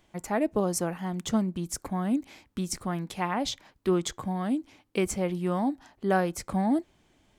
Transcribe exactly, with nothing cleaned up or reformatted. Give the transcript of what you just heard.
برتر بازار همچون بیت کوین، بیت کوین کش، دوج کوین، اتریوم، لایت کوین